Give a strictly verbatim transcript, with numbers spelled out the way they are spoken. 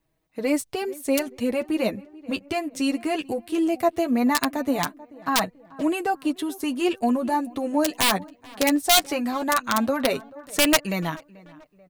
ᱨᱮᱥᱴᱮᱢ ᱥᱮᱞ therapy ᱨᱮᱱ ᱢᱤᱫᱴᱟᱝ ᱪᱤᱨᱜᱟᱹᱞ ᱩᱠᱤᱞ ᱞᱮᱠᱟᱛᱮ ᱢᱮᱱᱟᱜ ᱟᱠᱟᱫᱮᱭᱟ ᱟᱨ ᱩᱱᱤ ᱫᱚ ᱠᱤᱪᱷᱩ ᱥᱤᱜᱤᱞ ᱚᱱᱩᱫᱟᱱ ᱛᱩᱢᱟᱹᱞ ᱟᱨ ᱠᱮᱱᱥᱟᱨ ᱪᱮᱸᱜᱷᱟᱣᱱᱟ ᱟᱸᱫᱳᱲ ᱨᱮᱭ ᱥᱮᱞᱮᱫ ᱞᱮᱱᱟ ᱾